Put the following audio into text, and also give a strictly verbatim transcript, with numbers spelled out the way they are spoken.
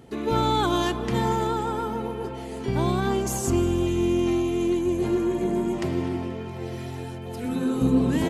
But now I see through